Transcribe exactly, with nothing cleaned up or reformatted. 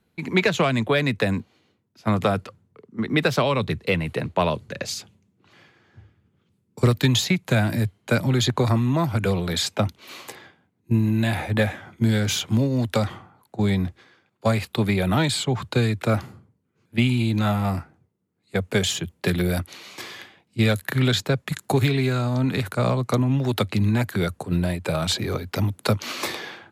Mikä sua niin kuin eniten, sanotaan, että mitä sä odotit eniten palautteessa? Odotin sitä, että olisikohan mahdollista nähdä myös muuta kuin vaihtuvia naissuhteita, viinaa ja pössyttelyä. Ja kyllä sitä pikkuhiljaa on ehkä alkanut muutakin näkyä kuin näitä asioita, mutta